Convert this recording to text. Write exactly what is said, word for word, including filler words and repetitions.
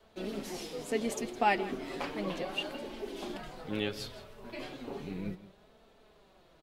Задействовать парень, а не девушка. Нет.